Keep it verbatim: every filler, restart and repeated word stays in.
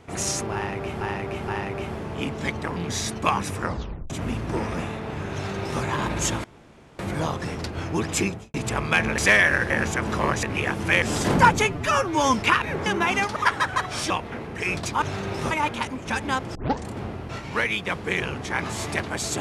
Slag, lag, lag. He picked the wrong spot for a me boy. Perhaps a flogging will teach you to meddle. There, there's of course in the affair. Such a good one, Captain. You made a shut up, Pete. I, I can't shut up. Ready to build and step aside.